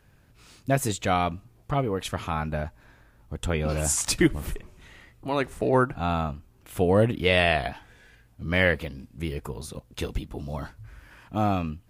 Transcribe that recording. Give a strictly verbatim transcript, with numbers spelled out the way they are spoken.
That's his job. Probably works for Honda or Toyota. Stupid. More like Ford. Um, Ford, yeah. American vehicles will kill people more. Um,